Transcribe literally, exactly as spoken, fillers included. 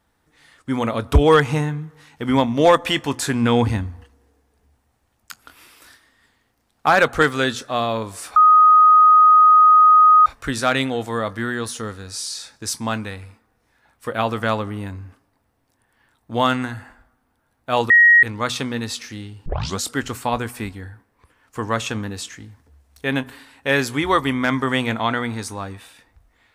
We want to adore Him, and we want more people to know Him. I had a privilege of presiding over a burial service this Monday for Elder Valerian. One elder in Russian ministry, a spiritual father figure for Russian ministry. And as we were remembering and honoring his life,